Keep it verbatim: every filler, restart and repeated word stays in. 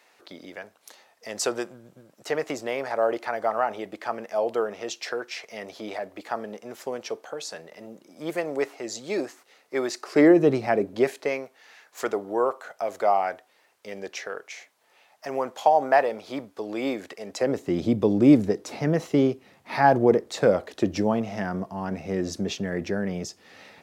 even. And so the, Timothy's name had already kind of gone around. He had become an elder in his church, and he had become an influential person. And even with his youth, it was clear that he had a gifting for the work of God in the church. And when Paul met him, he believed in Timothy. He believed that Timothy had what it took to join him on his missionary journeys.